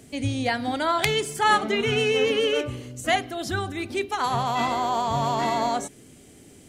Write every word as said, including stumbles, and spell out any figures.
Et dit à mon Henri, sors du lit, c'est aujourd'hui qui passe.